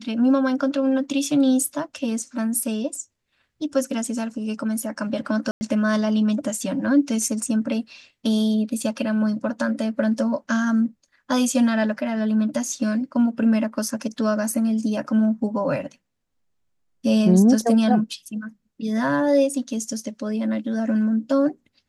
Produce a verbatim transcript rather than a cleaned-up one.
Mi mamá encontró un nutricionista que es francés y pues gracias a él fue que comencé a cambiar como todo el tema de la alimentación, ¿no? Entonces él siempre eh, decía que era muy importante de pronto am, adicionar a lo que era la alimentación como primera cosa que tú hagas en el día como un jugo verde. Que Mm, estos qué tenían bueno. muchísimas propiedades y que estos te podían ayudar un montón.